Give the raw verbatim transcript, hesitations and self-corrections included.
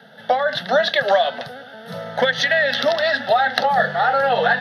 Bart's Brisket Rub. Question is, who is Black Bart? I don't know. That's